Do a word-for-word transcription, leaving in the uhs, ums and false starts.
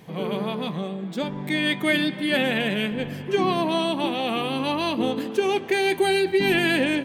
Ah, già che quel piede, già, già che quel piede